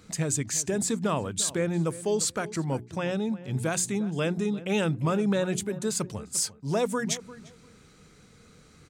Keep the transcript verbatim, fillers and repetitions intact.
has extensive knowledge spanning the full spectrum of planning, investing, lending, and money management disciplines. Leverage